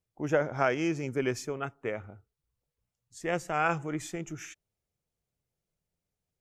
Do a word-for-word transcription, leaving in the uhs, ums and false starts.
cuja raiz envelheceu na terra. Se essa árvore sente o cheiro